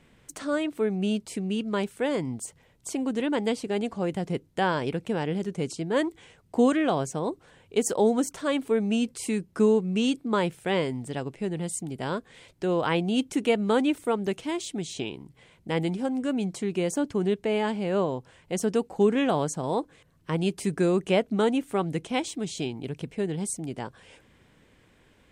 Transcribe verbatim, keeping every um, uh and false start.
It's time for me to meet my friends. 친구들을 만날 시간이 거의 다 됐다. 이렇게 말을 해도 되지만 go를 넣어서 It's almost time for me to go meet my friends 라고 표현을 했습니다. 또 I need to get money from the cash machine. 나는 현금 인출기에서 돈을 빼야 해요. 에서도 go를 넣어서 I need to go get money from the cash machine 이렇게 표현을 했습니다.